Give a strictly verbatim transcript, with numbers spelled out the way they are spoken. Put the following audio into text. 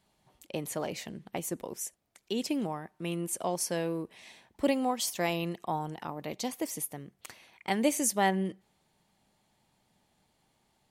insulation, I suppose. Eating more means also putting more strain on our digestive system. And this is when